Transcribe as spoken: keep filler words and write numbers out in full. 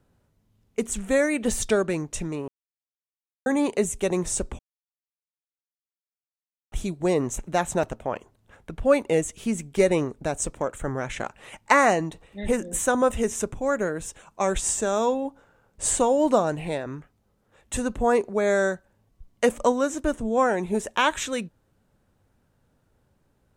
It's very disturbing to me. Bernie is getting support. He wins. That's not the point. The point is he's getting that support from Russia. And his, mm-hmm. some of his supporters are so sold on him to the point where if Elizabeth Warren, who's actually